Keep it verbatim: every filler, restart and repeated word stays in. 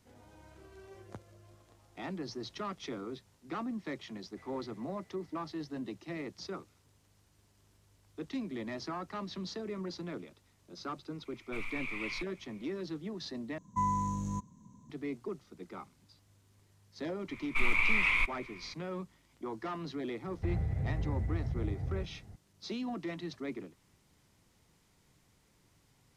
And as this chart shows, gum infection is the cause of more tooth losses than decay itself. The tingling S R comes from sodium ricinoleate, a substance which both dental research and years of use in dental to be good for the gums. So, to keep your teeth white as snow, your gums really healthy, and your breath really fresh, see your dentist regularly.